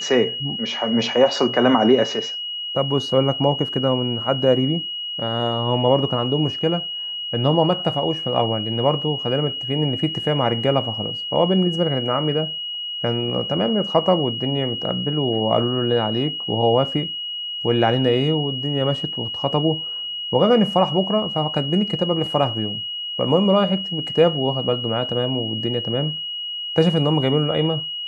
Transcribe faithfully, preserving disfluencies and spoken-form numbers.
سي مش ح... مش هيحصل كلام عليه اساسا. طب بص اقول لك موقف كده من حد قريبي. آه هم برضو كان عندهم مشكله ان هم ما اتفقوش في الاول، لان برضو خلينا متفقين ان في اتفاق مع رجاله فخلاص. فهو بالنسبه لك ابن عمي ده كان تمام، اتخطب والدنيا متقبل وقالوا له اللي عليك وهو وافق، واللي علينا ايه، والدنيا مشت واتخطبوا. وجا كان الفرح بكره، فكاتبين الكتاب قبل الفرح بيوم. فالمهم رايح يكتب الكتاب وواخد بالده معاه تمام والدنيا تمام، اكتشف ان هم جايبين له قايمه